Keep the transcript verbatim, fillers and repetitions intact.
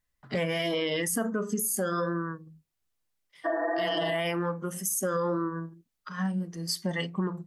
É, essa profissão, ela é uma profissão. Ai, meu Deus, peraí, como